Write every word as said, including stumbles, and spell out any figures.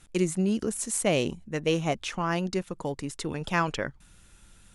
It is needless to say that they had trying difficulties to encounter.